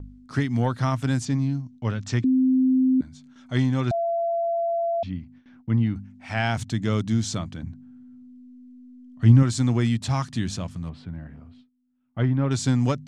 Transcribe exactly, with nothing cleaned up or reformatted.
create more confidence in you, or to take confidence? Are you notice when you have to go do something? Are you noticing the way you talk to yourself in those scenarios? Are you noticing what